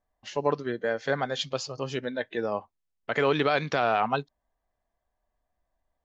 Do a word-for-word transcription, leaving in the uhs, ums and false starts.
المشروع برضو بيبقى فاهم، معلش بس ما توهش منك كده. اه بعد كده قول لي بقى انت عملت.